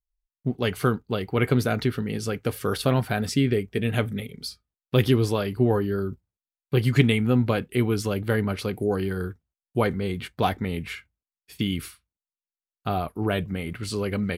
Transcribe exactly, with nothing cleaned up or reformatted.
like for like what it comes down to for me is like the first Final Fantasy, they, they didn't have names. Like it was like warrior, like you could name them, but it was like very much like warrior, white mage, black mage, thief, uh, red mage, which is like a